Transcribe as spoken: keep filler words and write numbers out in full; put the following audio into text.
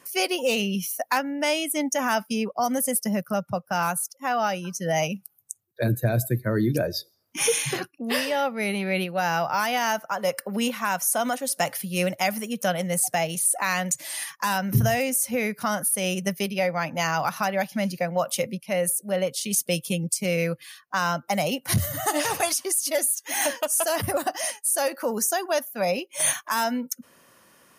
Fiddy East, amazing to have you on the Sisterhood Club podcast. How are you today? Fantastic. How are you guys? We are really, really well. I have, look, we have so much respect for you and everything you've done in this space. And um, for those who can't see the video right now, I highly recommend you go and watch it because we're literally speaking to um, an ape, which is just so, so cool. So Web three. Um,